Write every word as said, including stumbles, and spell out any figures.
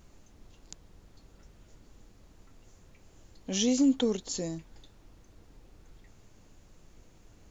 жизнь турции